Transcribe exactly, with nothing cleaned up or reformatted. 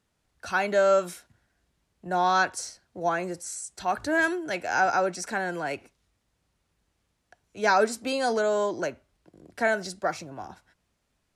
kind of not wanting to talk to him. Like, I, I would just kind of, like, yeah, I was just being a little, like, kind of just brushing him off.